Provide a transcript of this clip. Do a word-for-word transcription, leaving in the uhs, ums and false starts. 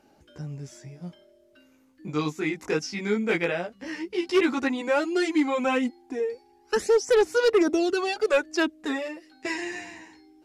ったんですよ。どうせいつか死ぬんだから、生きることに何の意味もないって。そしたら全てがどうでもよくなっちゃって。